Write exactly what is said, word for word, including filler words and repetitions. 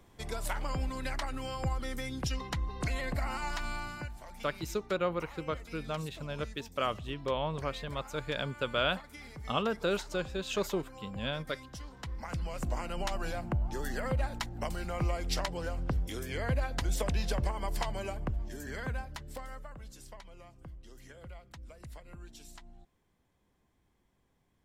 Taki super rower chyba, który dla mnie się najlepiej sprawdzi, bo on właśnie ma cechy M T B, ale też cechy szosówki, nie? Taki...